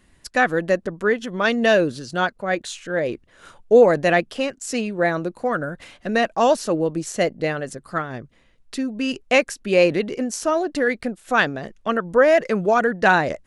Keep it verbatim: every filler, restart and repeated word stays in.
discovered that the bridge of my nose is not quite straight, or that I can't see round the corner, and that also will be set down as a crime. To be expiated in solitary confinement on a bread and water diet.